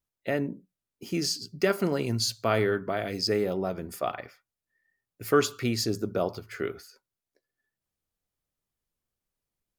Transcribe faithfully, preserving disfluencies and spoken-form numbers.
And he's definitely inspired by Isaiah eleven five. The first piece is the belt of truth.